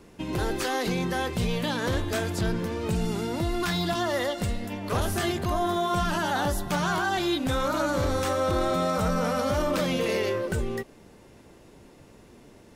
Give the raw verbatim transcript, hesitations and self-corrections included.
नचाहिँदा घृणा गर्छन् मैले कसैको आस पाइन